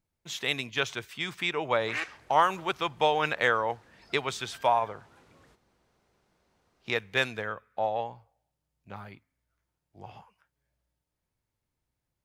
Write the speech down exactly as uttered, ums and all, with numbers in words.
standing just a few feet away, armed with a bow and arrow. It was his father. He had been there all night long.